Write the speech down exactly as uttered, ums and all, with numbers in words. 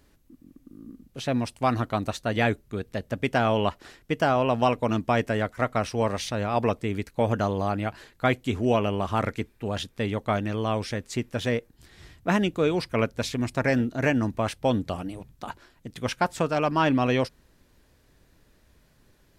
semmoista vanhakantaista jäykkyyttä, että pitää olla, pitää olla valkoinen paita ja kraka suorassa ja ablatiivit kohdallaan ja kaikki huolella harkittua sitten jokainen lause. Että sitten se vähän niin kuin ei uskallettaisi semmoista ren, rennompaa spontaaniutta. Että jos katsoo täällä maailmalla, jos